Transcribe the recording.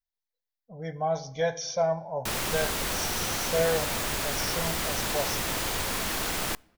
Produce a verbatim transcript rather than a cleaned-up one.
We must get some of that serum as soon as possible.